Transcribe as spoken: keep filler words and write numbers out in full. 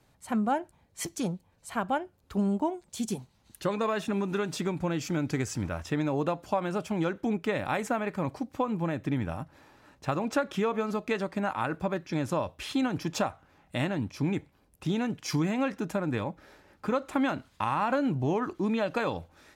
삼 번 습진, 사 번 동공 지진. 정답 아시는 분들은 지금 보내주시면 되겠습니다. 재미있는 오답 포함해서 총 열 분께 아이스 아메리카노 쿠폰 보내드립니다. 자동차 기어 변속기에 적혀있는 알파벳 중에서 P는 주차, N은 중립, D는 주행을 뜻하는데요. 그렇다면 R은 뭘 의미할까요?